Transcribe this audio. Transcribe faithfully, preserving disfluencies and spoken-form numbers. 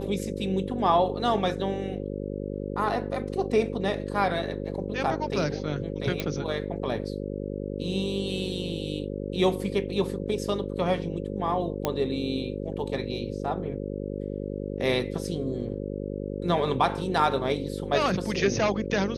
me senti muito mal. Não, mas não... Ah, é, é porque o tempo, né? Cara, é, é complicado. Tempo é complexo, tempo, é. Um tempo fazer. é complexo. E... E eu, fiquei, eu fico pensando, porque eu reagi muito mal quando ele contou que era gay, sabe? É, tipo assim... Não, eu não bati em nada, não é isso, mas... Não, tipo podia assim, ser algo interno